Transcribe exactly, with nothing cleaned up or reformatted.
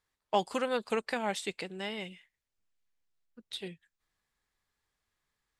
어, 그러면 그렇게 할 수 있겠네. 그치?